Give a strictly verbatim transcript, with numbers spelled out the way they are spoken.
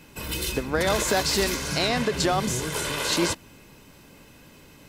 The rail section and the jumps, she's